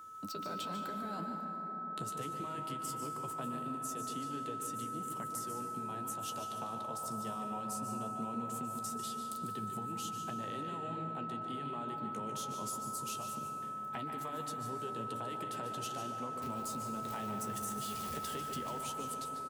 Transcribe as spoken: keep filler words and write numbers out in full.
zu Deutschland gehören. Das Denkmal geht zurück auf eine Initiative der C D U-Fraktion im Mainzer Stadtrat aus dem Jahr neunzehnhundertneunundfünfzig mit dem Wunsch, eine Erinnerung an den ehemaligen Deutschen Osten zu schaffen. Eingeweiht wurde der dreigeteilte Steinblock neunzehnhunderteinundsechzig. Er trägt die Aufschrift